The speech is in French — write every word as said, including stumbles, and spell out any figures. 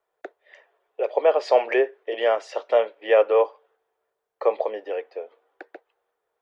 La première assemblée élit un certain Viardot comme premier directeur.